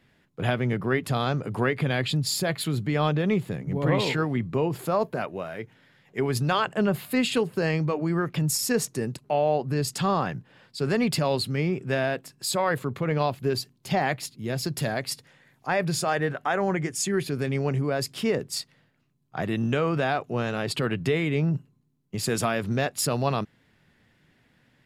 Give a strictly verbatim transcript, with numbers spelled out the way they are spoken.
but having a great time, a great connection. Sex was beyond anything. I'm Whoa. pretty sure we both felt that way. It was not an official thing, but we were consistent all this time. So then he tells me that, sorry for putting off this text. Yes, a text. I have decided I don't want to get serious with anyone who has kids. I didn't know that when I started dating. He says, I have met someone. I'm